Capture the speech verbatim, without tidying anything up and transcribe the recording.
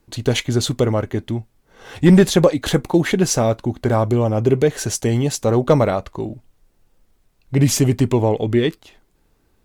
Přítažky ze supermarketu. Jindy třeba i křepkou šedesátku, která byla na drbech se stejně starou kamarádkou. Když si vytipoval oběť?